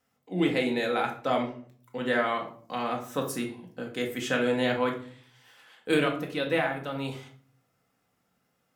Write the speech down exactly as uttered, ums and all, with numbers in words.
Újhelyinél láttam, ugye a, a szoci képviselőnél, hogy ő rakta ki a Deák Dani